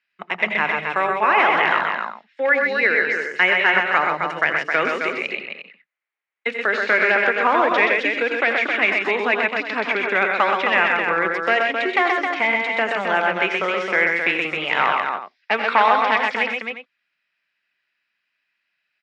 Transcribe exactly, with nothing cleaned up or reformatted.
I've been having it for a while now. For years, I have had a problem with friends ghosting me. It first started after college. I had a few good friends from high school who I kept in touch with throughout college and afterwards, but in two thousand ten, two thousand eleven, they slowly started phasing me out. I would call and text me.